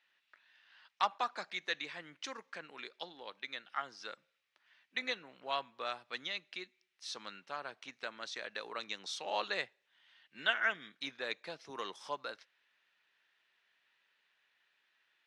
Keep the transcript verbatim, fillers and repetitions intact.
Apakah kita dihancurkan oleh Allah dengan azab, dengan wabah, penyakit, sementara kita masih ada orang yang soleh? Na'am, idza kathural khabath.